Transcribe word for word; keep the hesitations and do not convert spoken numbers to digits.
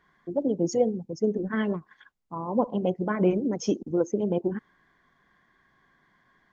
rất nhiều cái duyên. Mà cái duyên thứ hai là có một em bé thứ ba đến, mà chị vừa sinh em bé thứ hai